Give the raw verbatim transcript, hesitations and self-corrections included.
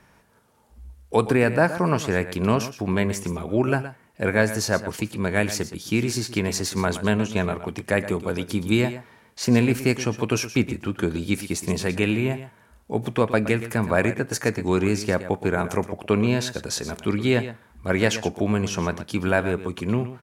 Ο τριαντάχρονος Ιρακινός που μένει στη Μαγούλα, εργάζεται σε αποθήκη μεγάλης επιχείρησης και είναι σεσημασμένος για ναρκωτικά και οπαδική βία, συνελήφθη έξω από το σπίτι του και οδηγήθηκε στην εισαγγελία, όπου του απαγγέλθηκαν βαρύτατες κατηγορίες για απόπειρα ανθρωποκτονίας κατά συναυτουργία, βαριά σκοπούμενη σωματική βλάβη από κοινού